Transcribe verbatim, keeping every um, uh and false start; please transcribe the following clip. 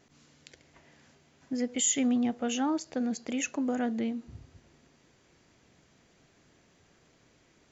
запиши меня пожалуйста на стрижку бороды